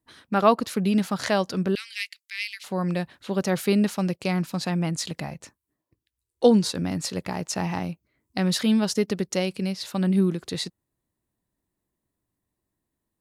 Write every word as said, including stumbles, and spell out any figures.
maar ook het verdienen van geld een belangrijke pijler vormde voor het hervinden van de kern van zijn menselijkheid. Onze menselijkheid, zei hij, en misschien was dit de betekenis van een huwelijk tussen